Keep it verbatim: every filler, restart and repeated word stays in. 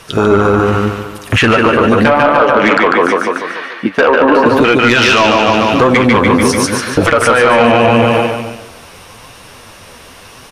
yy, osiedla Kopernika, Wilkowic. I te autobusy, które wjeżdżą do Wilkowic, wracają